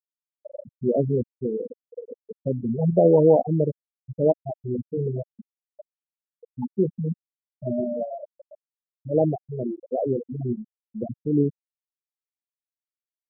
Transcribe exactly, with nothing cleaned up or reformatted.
في أجل قد الوحدة، وهو أمر متوقع أن يكون حقيقي ملامح من الرأي العلمي الداخلي